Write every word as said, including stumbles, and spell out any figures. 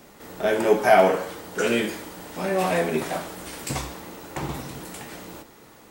I have no power. Do I need... Why don't I have any power?